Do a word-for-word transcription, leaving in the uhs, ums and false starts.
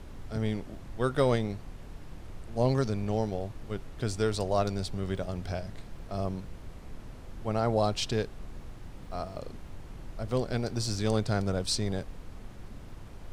I mean, we're going longer than normal because there's a lot in this movie to unpack. Um, when I watched it, uh, I've only, and this is the only time that I've seen it,